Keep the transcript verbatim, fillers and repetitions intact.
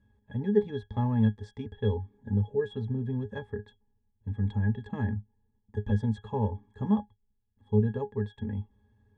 I knew that he was plowing up the steep hill, and the horse was moving with effort, and from time to time the peasant's call, "Come up," floated upwards to me.